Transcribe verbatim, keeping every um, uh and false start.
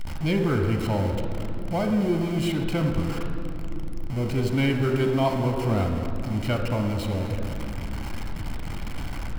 "Neighbor," he called, "why do you lose your temper?" But his neighbor did not look round and kept on his way.